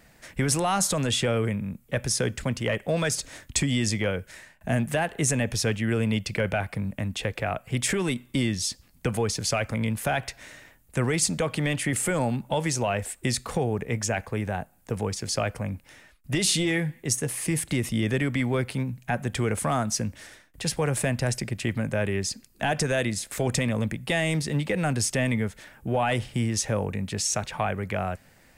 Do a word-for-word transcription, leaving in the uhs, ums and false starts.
He was last on the show in episode twenty-eight, almost two years ago. And that is an episode you really need to go back and, and check out. He truly is the voice of cycling. In fact, the recent documentary film of his life is called exactly that, The Voice of Cycling. This year is the fiftieth year that he'll be working at the Tour de France, and just what a fantastic achievement that is. Add to that his fourteen Olympic Games, and you get an understanding of why he is held in just such high regard.